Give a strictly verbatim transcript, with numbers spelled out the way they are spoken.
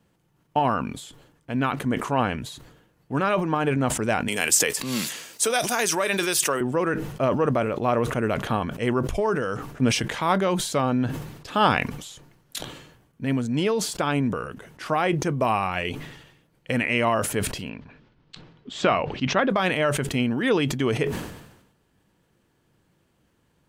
arms and not commit crimes. We're not open-minded enough for that in the United States. Mm. So that ties right into this story. We wrote, it, uh, wrote about it at louder with crowder dot com. A reporter from the Chicago Sun-Times, name was Neil Steinberg, tried to buy an A R fifteen. So he tried to buy an A R fifteen really to do a hit.